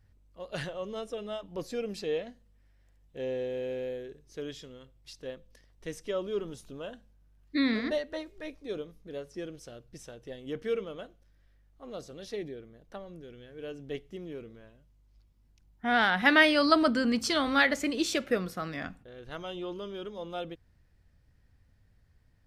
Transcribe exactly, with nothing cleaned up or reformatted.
Ondan sonra basıyorum şeye. Ee, söyle şunu. İşte tezki alıyorum üstüme. Be be bekliyorum biraz, yarım saat, bir saat yani yapıyorum hemen. Ondan sonra şey diyorum ya. Tamam diyorum ya. Biraz bekleyeyim diyorum ya. Ha, hemen yollamadığın için onlar da seni iş yapıyor mu sanıyor? Evet, hemen yollamıyorum. Onlar bir